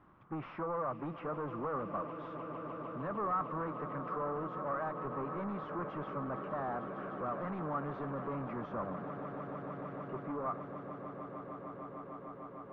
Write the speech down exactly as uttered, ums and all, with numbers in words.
Be sure of each other's whereabouts. Never operate the controls or activate any switches from the cab while anyone is in the danger zone. If you are...